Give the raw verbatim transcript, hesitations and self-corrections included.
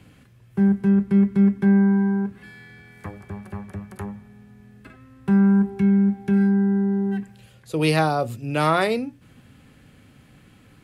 So we have nine,